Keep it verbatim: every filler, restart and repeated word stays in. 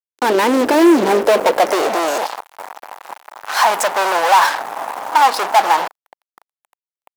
ก่อนหน้านี้ก็ยังทำตัวปกติดีใครจะไปรู้ล่ะว่าเราคิดแบบนั้น